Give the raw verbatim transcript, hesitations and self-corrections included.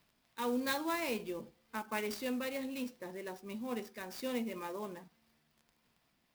Aunado a ello, apareció en varias listas de las mejores canciones de Madonna.